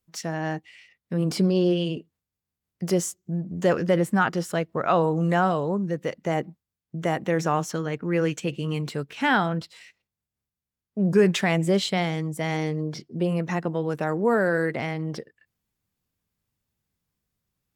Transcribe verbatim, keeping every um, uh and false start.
uh, I mean, to me, just that that it's not just like we're, oh no, that that that that there's also like really taking into account good transitions and being impeccable with our word and